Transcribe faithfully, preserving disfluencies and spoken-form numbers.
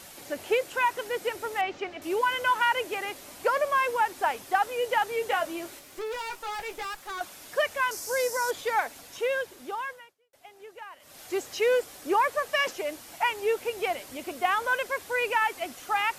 So keep track of this information. If you want to know how to get it, go to my website, w w w dot d r body dot com. Click on free brochure. Choose your mission and you got it. Just choose your profession and you can get it. You can download it for free, guys, and track